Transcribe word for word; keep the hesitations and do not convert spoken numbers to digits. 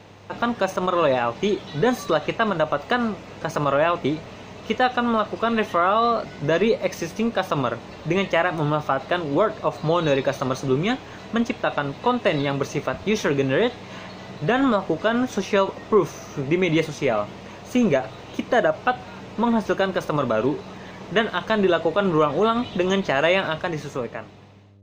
akan customer loyalty, dan setelah kita mendapatkan customer loyalty, kita akan melakukan referral dari existing customer dengan cara memanfaatkan word of mouth dari customer sebelumnya, menciptakan konten yang bersifat user generate, dan melakukan social proof di media sosial, sehingga kita dapat menghasilkan customer baru dan akan dilakukan berulang-ulang dengan cara yang akan disesuaikan.